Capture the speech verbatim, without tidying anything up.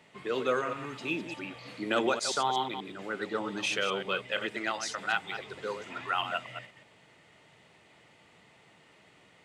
build our own routines. We, you know what song and you know where they go in the show, but everything else from that we have to build from the ground up.